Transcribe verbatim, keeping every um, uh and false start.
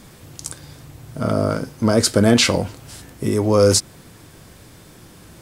uh, my exponential. It was